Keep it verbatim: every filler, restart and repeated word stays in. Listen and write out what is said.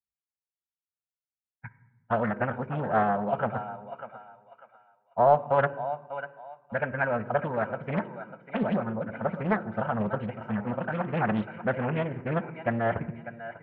هاقول لك تامر حسني و آآ وأكرم حسني. آه هو ده، ده كان فيلم حلو أوي، حضرته حضرته سينما؟ أيوه، أيوه ما أنا باقول لك حضرته سينما وبصراحة أنا ما بطّلتش ضحك في السينما، ثم اتفرّجت عليه برضه تاني ما عجبنيش، بس المهم يعني في السينما كان